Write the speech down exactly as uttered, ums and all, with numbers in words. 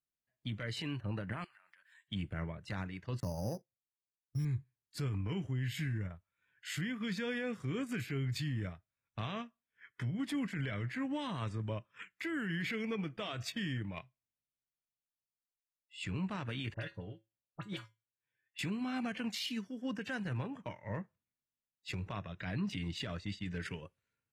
一边心疼地嚷嚷着，一边往家里头走。嗯，怎么回事啊？谁和香烟盒子生气呀？啊，不就是两只袜子吗？至于生那么大气吗？熊爸爸一抬头，哎呀，熊妈妈正气呼呼地站在门口。熊爸爸赶紧笑嘻嘻地说，